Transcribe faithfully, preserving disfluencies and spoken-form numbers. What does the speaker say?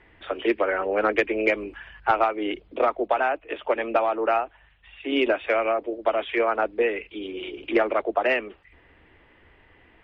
sentit, perquè en el moment en què tinguem a Gavi recuperat és quan hem de valorar si la seva recuperació ha anat bé i, i el recuperem